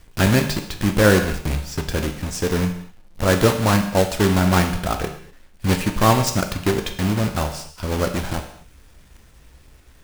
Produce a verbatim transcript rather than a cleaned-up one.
I meant it to be buried with me, said Teddy, considering, but I don't mind altering my mind about it, and if you promise not to give it to anyone else, I will let you have it.